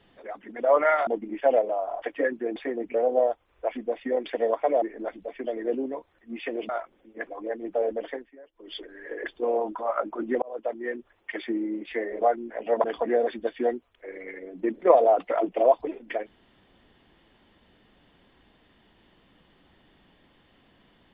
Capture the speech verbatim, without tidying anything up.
A primera hora, movilizar a la efectivamente se declarada la situación, se rebajara la situación a nivel uno y se nos da la unidad militar de emergencias, pues eh, esto conllevaba también que si se van a la mejoría de la situación eh, debido a la, al trabajo y